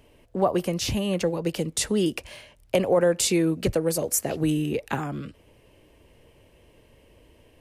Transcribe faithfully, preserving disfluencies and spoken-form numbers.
what we can change or what we can tweak in order to get the results that we um,